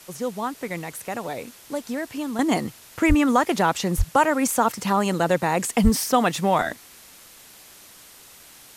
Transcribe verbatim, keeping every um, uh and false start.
you'll want for your next getaway, like European linen, premium luggage options, buttery soft Italian leather bags, and so much more.